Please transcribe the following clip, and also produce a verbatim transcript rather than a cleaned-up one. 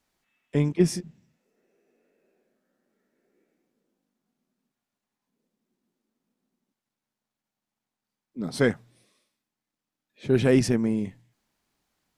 ¿En qué, si- No sé, yo ya hice mi...